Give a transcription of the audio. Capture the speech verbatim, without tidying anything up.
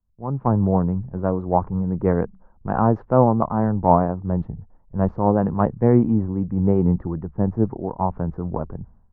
One fine morning, as I was walking in the garret, my eyes fell on the iron bar I have mentioned, and I saw that it might very easily be made into a defensive or offensive weapon.